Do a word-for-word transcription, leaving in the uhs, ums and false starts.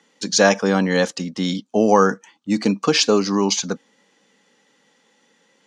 exactly on your F T D, or you can push those rules to the